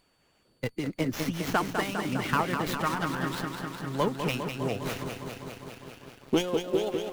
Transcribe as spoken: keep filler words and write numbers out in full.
and, and see something? I mean, how did astronomers locate wolves? Well, well, well.